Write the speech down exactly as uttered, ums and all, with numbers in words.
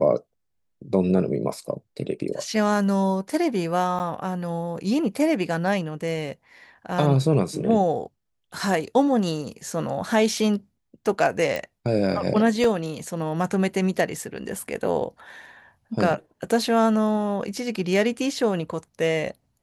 はどんなの見ますか、テレビは。私は、あの、テレビは、あの、家にテレビがないので、あの、ああ、そうなんですね。もう、はい、主に、その、配信とかで、はいはいはい。あ同じように、その、まとめてみたりするんですけど、なんか、はい。私は、あの、一時期リアリティショーに凝って、